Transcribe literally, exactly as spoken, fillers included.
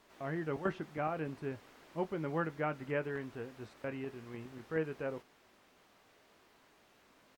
are here to worship God and to open the Word of God together and to, to study it, and we, we pray that that'll